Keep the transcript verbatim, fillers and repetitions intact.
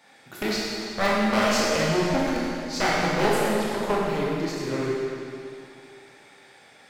Quiz waarin mensen en hun boeken samen boven het balkon heen te stillen.